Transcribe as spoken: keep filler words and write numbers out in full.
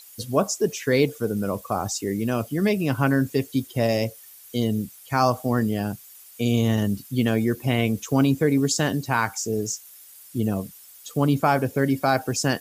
what's the trade for the middle class here? You know, if you're making one hundred fifty K in California and, you know, you're paying twenty, thirty percent in taxes, you know, twenty-five to thirty-five percent